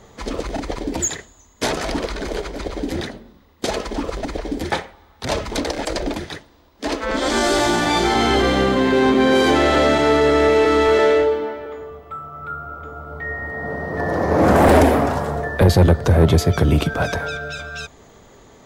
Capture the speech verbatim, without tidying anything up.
ऐसा लगता है जैसे कल ही की बात है।